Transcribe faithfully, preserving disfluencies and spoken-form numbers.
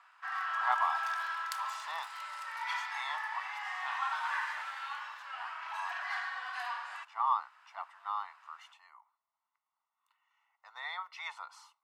Rabbi, who sinned, this man or his parents? John chapter nine, verse two. In the name of Jesus,